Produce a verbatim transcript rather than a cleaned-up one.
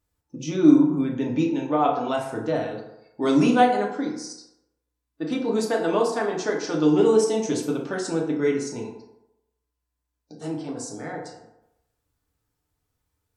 The Jew who had been beaten and robbed and left for dead were a Levite and a priest. The people who spent the most time in church showed the littlest interest for the person with the greatest need. But then came a Samaritan.